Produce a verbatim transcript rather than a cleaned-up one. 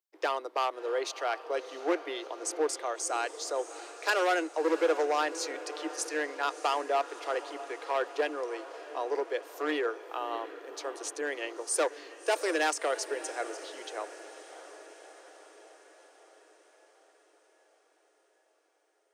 down the bottom of the racetrack like you would be on the sports car side. So kind of running a little bit of a line to, to keep the steering not bound up and try to keep the car generally a little bit freer um, in terms of steering angle. So definitely the NASCAR experience I had was a huge help.